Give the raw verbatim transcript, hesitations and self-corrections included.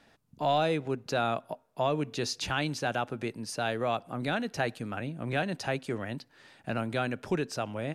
I would uh, I would just change that up a bit and say, right, I'm going to take your money, I'm going to take your rent, and I'm going to put it somewhere,